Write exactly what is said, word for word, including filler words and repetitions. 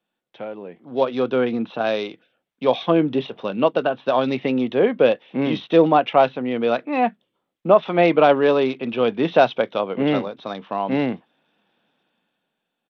Totally. What you're doing in, say, your home discipline. Not that that's the only thing you do, but mm. you still might try something new and be like, yeah, not for me, but I really enjoyed this aspect of it, which mm. I learned something from. Mm.